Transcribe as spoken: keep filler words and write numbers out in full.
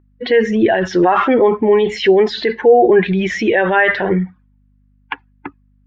sie als Waffen- und Munitionsdepot und ließ sie erweitern.